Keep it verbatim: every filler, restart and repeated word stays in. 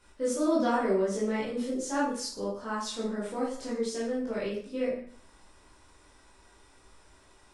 His little daughter was in my infant Sabbath school class from her fourth to her seventh or eighth year.